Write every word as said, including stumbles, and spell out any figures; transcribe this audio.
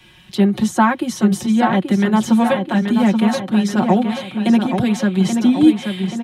Jen Psaki, som siger, at man altså forventer, at de her gaspriser og energipriser vil stige